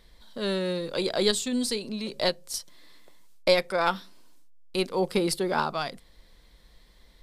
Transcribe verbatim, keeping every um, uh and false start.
Øh, og, jeg, og jeg synes egentlig, at, at jeg gør et okay stykke arbejde.